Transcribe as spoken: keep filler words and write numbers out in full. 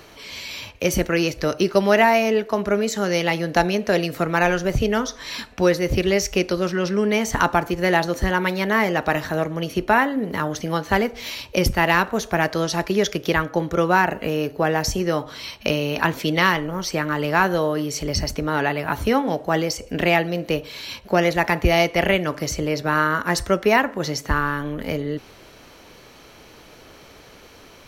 ese proyecto. Y como era el compromiso del ayuntamiento el informar a los vecinos, pues decirles que todos los lunes a partir de las doce de la mañana el aparejador municipal, Agustín González, estará pues para todos aquellos que quieran comprobar eh, cuál ha sido eh, al final, ¿no? Si han alegado y se les ha estimado la alegación o cuál es realmente cuál es la cantidad de terreno que se les va a expropiar, pues están el